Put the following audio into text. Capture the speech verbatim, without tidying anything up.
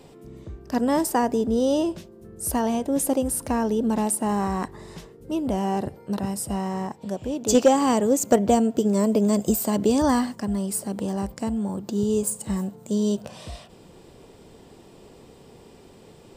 Karena saat ini Saleh itu sering sekali merasa minder, merasa gak pede jika harus berdampingan dengan Isabella, karena Isabella kan modis, cantik.